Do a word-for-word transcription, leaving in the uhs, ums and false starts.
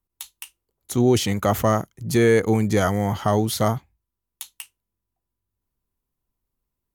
Tuwo shinkafa jẹ́ oúnjẹ àwọn Hausa.